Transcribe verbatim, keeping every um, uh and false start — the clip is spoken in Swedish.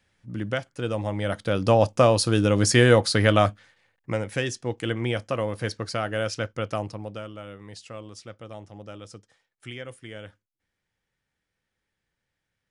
blir bättre, de har mer aktuell data och så vidare. Och vi ser ju också hela, men Facebook eller Meta då, Facebooks ägare släpper ett antal modeller, Mistral släpper ett antal modeller, så att fler och fler